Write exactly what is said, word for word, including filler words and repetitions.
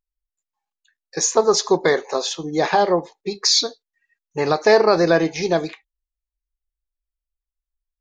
È stata scoperta sugli Arrow Peaks nella terra della regina Victoria.